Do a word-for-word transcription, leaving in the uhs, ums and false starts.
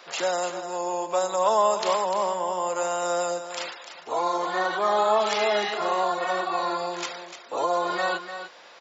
کرب و بلا دارد با نوای کارم